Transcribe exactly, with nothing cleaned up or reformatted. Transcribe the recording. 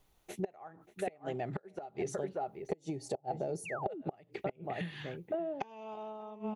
that aren't family members, obviously, obviously, because you still have those, still have like me. Like me. Um,